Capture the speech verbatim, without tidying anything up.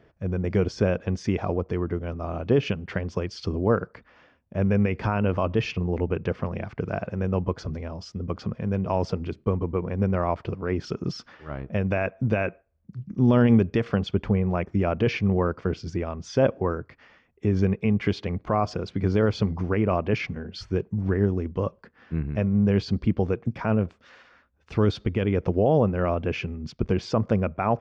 And then they go to set and see how what they were doing on the audition translates to the work. And then they kind of audition a little bit differently after that. And then they'll book something else and then book something. And then all of a sudden just boom, boom, boom. And then they're off to the races. Right. And that, that learning the difference between like the audition work versus the on-set work is an interesting process, because there are some great auditioners that rarely book. Mm-hmm. And there's some people that kind of throw spaghetti at the wall in their auditions, but there's something about